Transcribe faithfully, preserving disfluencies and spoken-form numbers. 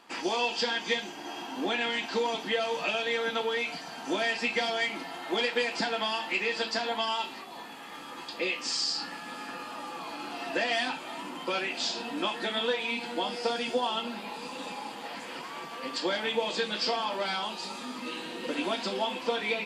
World champion, winner in Kuopio earlier in the week. Where's he going? Will it be a telemark? It is a telemark. It's there, but it's not going to lead. one thirty-one. It's where he was in the trial round, but he went to one thirty-eight.